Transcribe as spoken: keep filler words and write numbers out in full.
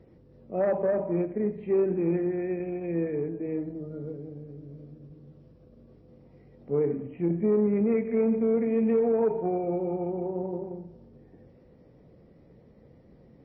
apa petrecelela, păi ce pe mine gândurile o pot,